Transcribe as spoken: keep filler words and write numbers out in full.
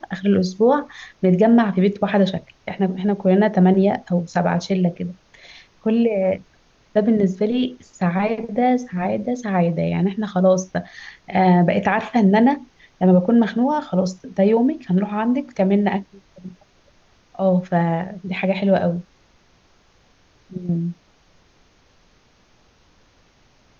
اخر الاسبوع نتجمع في بيت واحده شكل. احنا احنا كلنا تمانية او سبعة شله كده. كل ده بالنسبه لي سعاده سعاده سعاده. يعني احنا خلاص، آه بقيت عارفه ان انا لما بكون مخنوقه خلاص ده يومك، هنروح عندك تعملنا اكل. اه، فدي حاجه حلوه قوي. مم.